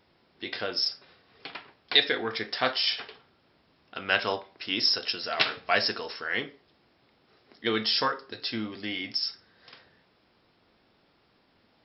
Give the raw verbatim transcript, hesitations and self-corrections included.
because if it were to touch a metal piece, such as our bicycle frame, it would short the two leads